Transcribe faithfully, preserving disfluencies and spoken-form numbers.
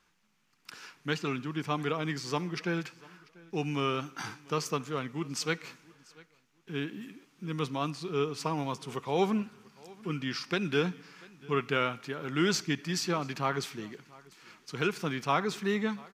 Mechtel und Judith haben wieder einiges zusammengestellt, um äh, das dann für einen guten Zweck, äh, nehmen wir es mal an, äh, sagen wir mal, zu verkaufen. Und die Spende oder der, der Erlös geht dieses Jahr an die Tagespflege. Zur Hälfte an die Tagespflege